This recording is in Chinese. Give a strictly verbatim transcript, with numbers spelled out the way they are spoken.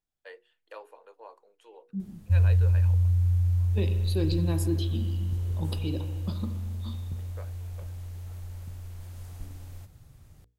哎，药房的话，工作应该来得还好吧？对，所以现在是挺 OK 的。明白明白。